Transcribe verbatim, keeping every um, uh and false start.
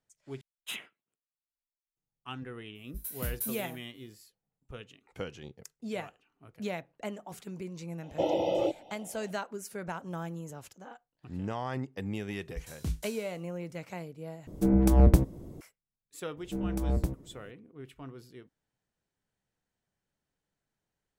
which under eating, whereas bulimia yeah. is purging. Purging, yeah. Yeah. Right. Okay. Yeah, and often binging and then purging. And so that was for about nine years after that. Okay. Nine and nearly a decade. Uh, yeah, nearly a decade, yeah. So which one was, sorry, which one was your...